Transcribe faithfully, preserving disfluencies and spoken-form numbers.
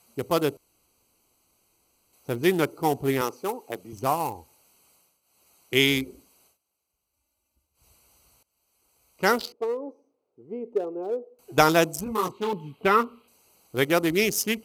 Il n'y a pas de... Ça veut dire que notre compréhension est bizarre. Et quand je pense vie éternelle, dans la dimension du temps, regardez bien ici,